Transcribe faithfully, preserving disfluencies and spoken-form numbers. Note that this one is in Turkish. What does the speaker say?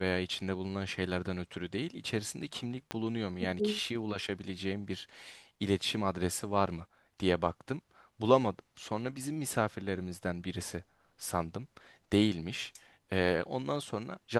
veya içinde bulunan şeylerden ötürü değil, içerisinde kimlik bulunuyor mu? Yani kişiye ulaşabileceğim bir iletişim adresi var mı diye baktım. Bulamadım. Sonra bizim misafirlerimizden birisi sandım. Değilmiş. Ee, ondan sonra